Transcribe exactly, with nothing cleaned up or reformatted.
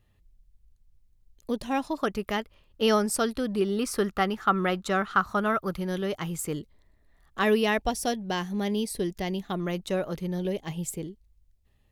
ওঠৰ শ শতিকাত এই অঞ্চলটো দিল্লী চুলতানী সাম্ৰাজ্যৰ শাসনৰ অধীনলৈ আহিছিল আৰু ইয়াৰ পাছত বাহমানি চুলতানী সাম্ৰাজ্যৰ অধীনলৈ আহিছিল।